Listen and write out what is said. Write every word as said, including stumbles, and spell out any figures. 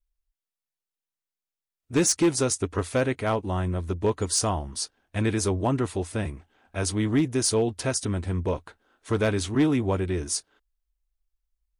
This gives us the prophetic outline of the book of Psalms, and it is a wonderful thing, as we read this Old Testament hymn book, for that is really what it is,